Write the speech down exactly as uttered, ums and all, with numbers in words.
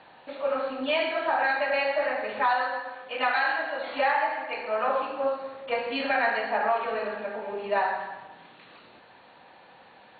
Sus conocimientos habrán de verse reflejados en avances sociales y tecnológicos que sirvan al desarrollo de nuestra comunidad.